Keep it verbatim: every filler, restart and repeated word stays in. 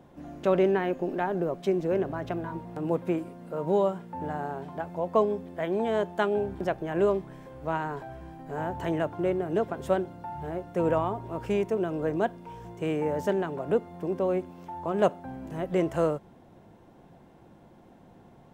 Cho đến nay cũng đã được trên dưới là ba trăm năm. Một vị vua là đã có công đánh tăng giặc nhà Lương và à, thành lập nên là nước Vạn Xuân. Đấy, từ đó khi tức là người mất thì dân làng Bảo Đức chúng tôi có lập đấy, đền thờ.